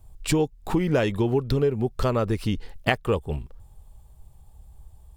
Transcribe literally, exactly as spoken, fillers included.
চোখ খুইলাই গোবর্ধনের মুখখানা দেখি একরকম